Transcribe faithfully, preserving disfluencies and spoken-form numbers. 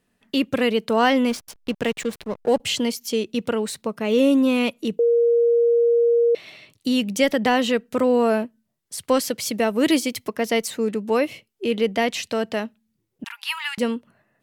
И про ритуальность, и про чувство общности, и про успокоение, и, и где-то даже про способ себя выразить, показать свою любовь или дать что-то другим людям,